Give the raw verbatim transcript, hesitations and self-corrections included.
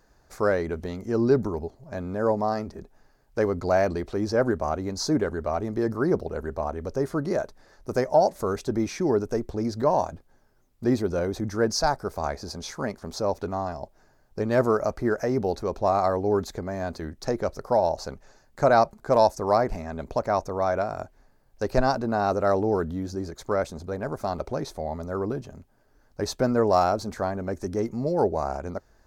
afraid of being illiberal and narrow-minded. They would gladly please everybody and suit everybody and be agreeable to everybody, but they forget that they ought first to be sure that they please God. These are those who dread sacrifices and shrink from self-denial. They never appear able to apply our Lord's command to take up the cross and cut out, cut off the right hand and pluck out the right eye. They cannot deny that our Lord used these expressions, but they never find a place for them in their religion. They spend their lives in trying to make the gate more wide and the